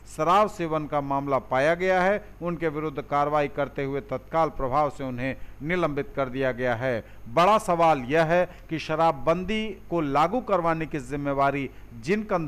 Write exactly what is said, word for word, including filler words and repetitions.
शराब सेवन का मामला पाया गया है, उनके विरुद्ध कार्रवाई करते हुए तत्काल प्रभाव से उन्हें निलंबित कर दिया गया है। बड़ा सवाल यह है कि शराबबंदी को लागू करवाने की जिम्मेवारी जिन